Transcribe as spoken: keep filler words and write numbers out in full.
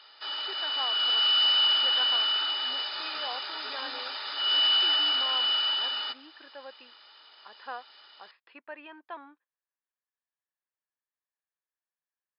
शितः अभवम् यतः मुक्ते असूयाने दृष्टिः माम् अनर्द्रीकृतवती अथ अस्थिपर्यन्तम्